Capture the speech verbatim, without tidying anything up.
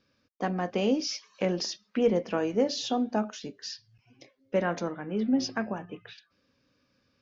Tanmateix, els piretroides són tòxics per als organismes aquàtics.